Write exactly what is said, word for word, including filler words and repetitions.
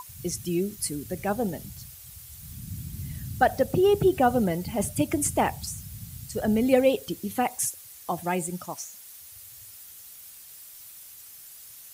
is due to the government. But the P A P government has taken steps to ameliorate the effects of rising costs.